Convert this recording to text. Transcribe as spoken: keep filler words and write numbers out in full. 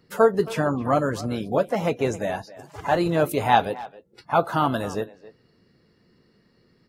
I've heard the term runner's knee. What the heck is that? How do you know if you have it? How common is it?